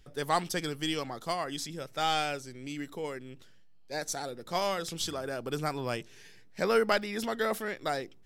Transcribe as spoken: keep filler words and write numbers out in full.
If I'm taking a video in my car, you see her thighs and me recording that side of the car or some shit like that. But it's not like, hello, everybody, this is my girlfriend. Like,